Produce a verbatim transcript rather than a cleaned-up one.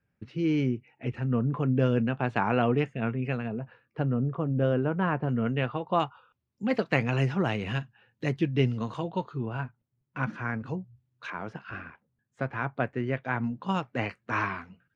ที่ไอ้ถนนคนเดินนะ ภาษาเราเรียกแนวนี้ก็แล้วกัน แล้วถนนคนเดิน แล้วหน้าถนนเนี่ยเขาก็ไม่ตกแต่งอะไรเท่าไรครับ แต่จุดเด่นของเขาก็คือว่า อาคารเขาขาวสะอาด สถาปัตยกรรมก็แตกต่าง